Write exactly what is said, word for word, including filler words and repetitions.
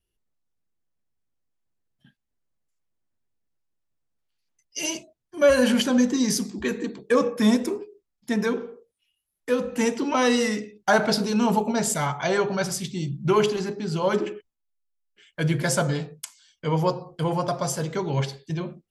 E- mas é justamente isso, porque tipo, eu tento, entendeu? Eu tento, mas aí a pessoa diz, não, eu vou começar. Aí eu começo a assistir dois, três episódios, eu digo, quer saber? Eu vou, vol- eu vou voltar para a série que eu gosto, entendeu?